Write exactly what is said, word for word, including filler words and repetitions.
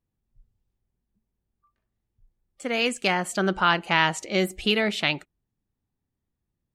Today's guest on the podcast is Peter Schenk.